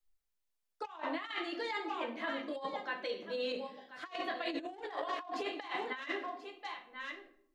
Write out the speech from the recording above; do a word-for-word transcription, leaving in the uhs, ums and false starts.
ก่อนหน้านี้ก็ยังเห็นทำตัวปกติดีใครจะไปรู้ล่ะว่าเขาคิดแบบนั้นเขาคิดแบบนั้น